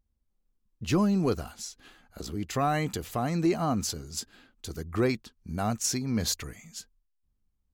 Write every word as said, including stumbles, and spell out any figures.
Join with us as we try to find the answers to the great Nazi mysteries.